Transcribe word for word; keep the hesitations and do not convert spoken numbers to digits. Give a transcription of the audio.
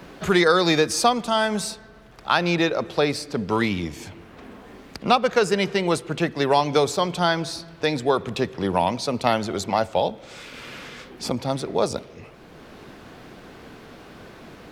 pretty early that sometimes I needed a place to breathe. Not because anything was particularly wrong, though sometimes things were particularly wrong. Sometimes it was my fault. Sometimes it wasn't.